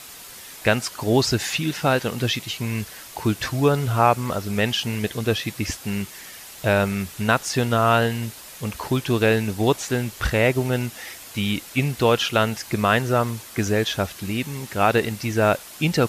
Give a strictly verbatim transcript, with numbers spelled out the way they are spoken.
ganz große Vielfalt an unterschiedlichen Kulturen haben, also Menschen mit unterschiedlichsten ähm, nationalen und kulturellen Wurzeln, Prägungen, die in Deutschland gemeinsam Gesellschaft leben, gerade in dieser Interkulturalität